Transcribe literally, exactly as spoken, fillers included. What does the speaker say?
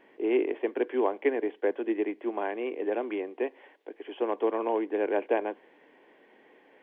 e sempre più anche nel rispetto dei diritti umani e dell'ambiente, perché ci sono attorno a noi delle realtà